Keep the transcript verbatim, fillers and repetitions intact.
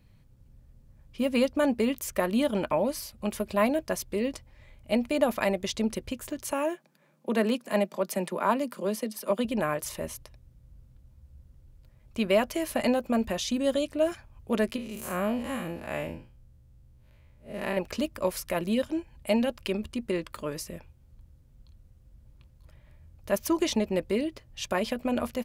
Hier wählt man Bild skalieren aus und verkleinert das Bild entweder auf eine bestimmte Pixelzahl oder legt eine prozentuale Größe des Originals fest. Die Werte verändert man per Schieberegler oder gibt ein. Mit einem Klick auf Skalieren ändert GIMP die Bildgröße. Das zugeschnittene Bild speichert man auf der